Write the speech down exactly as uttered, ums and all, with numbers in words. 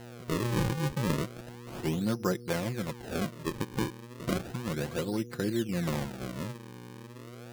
doing their breakdowns in a plant with a heavily cratered mineral.